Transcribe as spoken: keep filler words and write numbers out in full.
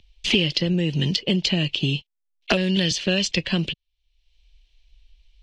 Theatre movement in Turkey. Owners first accomplished